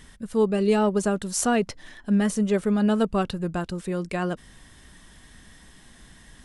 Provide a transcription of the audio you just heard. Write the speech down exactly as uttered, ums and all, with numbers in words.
Before Belial was out of sight, a messenger from another part of the battlefield galloped